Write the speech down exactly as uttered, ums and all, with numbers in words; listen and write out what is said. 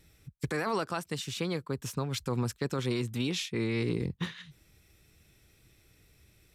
И тогда было классное ощущение какое-то снова, что в Москве тоже есть движ, и